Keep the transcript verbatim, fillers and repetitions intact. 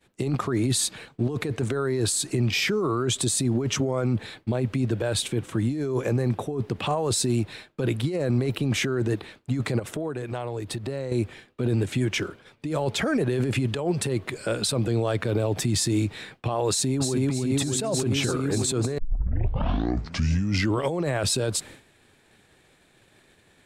increase, look at the various insurers to see which one might be the best fit for you, and then quote the policy. But again, making sure that you can afford it not only today, but in the future. The alternative, if you don't take uh, something like an L T C policy, would be to self-insure. And so then to use your own assets